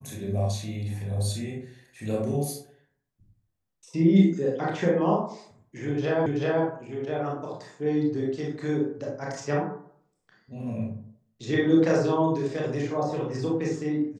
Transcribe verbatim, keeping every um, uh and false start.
sur les marchés financiers, sur la bourse? Si, heu, actuellement, je gère je gère je gère un portefeuille de quelques d actions. Mmh. J'ai eu l'occasion de faire des choix sur des O P C